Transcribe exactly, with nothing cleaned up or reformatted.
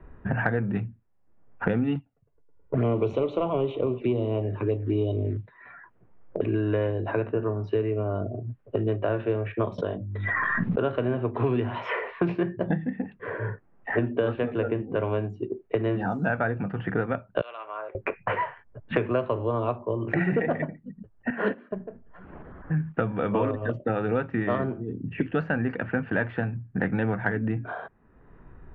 الحاجات دي، فاهمني؟ آه، بس انا بصراحه ماليش قوي فيها يعني الحاجات دي يعني. ال- الحاجات الرومانسيه دي ما اللي انت عارف هي مش ناقصه يعني. فلا خلينا في الكوميدي احسن. انت بص شكلك انت رومانسي يا نمس. عم عيب عليك، ما تقولش كده بقى. انا معاك. شكلها خربانه معاك خالص. طب بقول لك يا اه اسطى دلوقتي، آه، شفت مثلا ليك افلام في الاكشن الاجنبي والحاجات دي؟